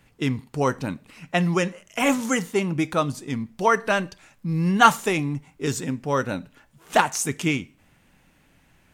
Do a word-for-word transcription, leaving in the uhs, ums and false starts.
important. And when everything becomes important, nothing is important. That's the key.